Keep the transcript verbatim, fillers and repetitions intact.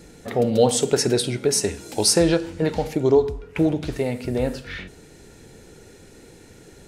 um monte de Super C D Studio P C, ou seja, ele configurou tudo que tem aqui dentro